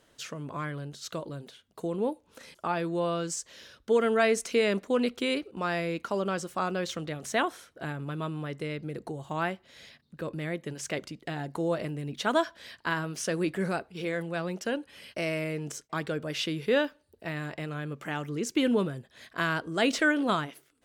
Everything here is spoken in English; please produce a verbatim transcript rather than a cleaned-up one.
from Ireland, Scotland, Cornwall. I was born and raised here in Pōneke. My coloniser whānau's from down south. Um, my mum and my dad met at Gore High, got married, then escaped uh, Gore and then each other. Um, so we grew up here in Wellington, and I go by she, her, uh, and I'm a proud lesbian woman uh, later in life.